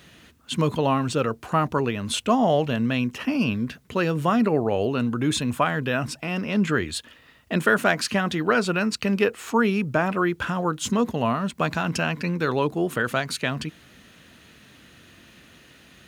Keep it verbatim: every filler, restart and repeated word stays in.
Smoke alarms that are properly installed and maintained play a vital role in reducing fire deaths and injuries. And Fairfax County residents can get free battery-powered smoke alarms by contacting their local Fairfax County